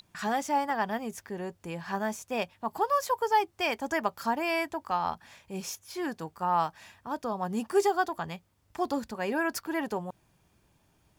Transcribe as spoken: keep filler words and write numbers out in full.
話し合いながら何作るっていう話で、まあ、この食材って例えばカレーとか、えー、シチューとか、あとはまあ肉じゃがとかね、ポトフとかいろいろ作れると思う。